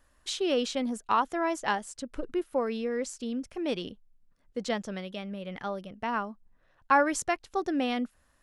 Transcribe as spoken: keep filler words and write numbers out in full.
Association has authorized us to put before your esteemed committee," the gentleman again made an elegant bow, "our respectful demand